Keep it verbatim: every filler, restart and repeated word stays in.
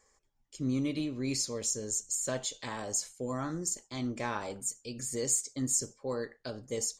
Community resources such as forums and guides exist in support of this